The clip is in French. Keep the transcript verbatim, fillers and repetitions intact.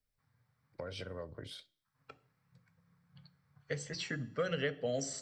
Ouais, j'irai à Bruges. Et c'est une bonne réponse.